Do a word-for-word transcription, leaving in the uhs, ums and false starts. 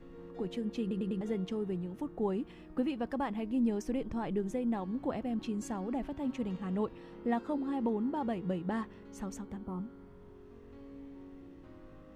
của chương trình đã dần trôi về những phút cuối. Quý vị và các bạn hãy ghi nhớ số điện thoại đường dây nóng của ép em chín sáu Đài Phát thanh Truyền hình Hà Nội là không hai bốn ba bảy bảy ba sáu sáu tám tám.